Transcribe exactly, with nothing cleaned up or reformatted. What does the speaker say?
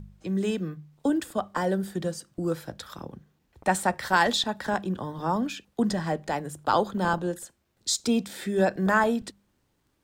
im Leben und vor allem für das Urvertrauen. Das Sakralchakra in Orange unterhalb deines Bauchnabels steht für Neid,